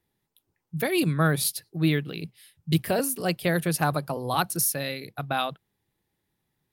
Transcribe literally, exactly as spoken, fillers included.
very immersed, weirdly, because like characters have like a lot to say about